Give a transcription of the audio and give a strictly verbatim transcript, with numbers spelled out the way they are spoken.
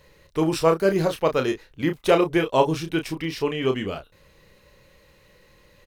তবু সরকারি হাসপাতালে লিফট চালকদের অঘোষিত ছুটি শনি রবিবার।